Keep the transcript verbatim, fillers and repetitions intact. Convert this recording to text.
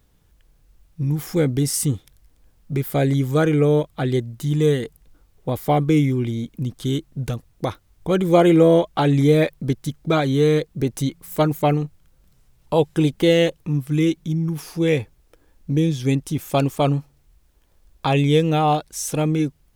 Nufu besi befali ivoire lo aliedi le wafa be yoli nike dankpa. Côte d'Ivoire lo aliye beti kpa ye beti fanu fanu. Oklike mvle inufu be nzuen ti fanu fanu. Aliye nga srame